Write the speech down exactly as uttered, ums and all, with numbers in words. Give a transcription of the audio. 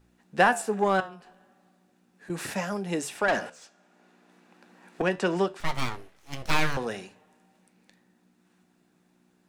That's the one who found his friends, went to look for them in Galilee.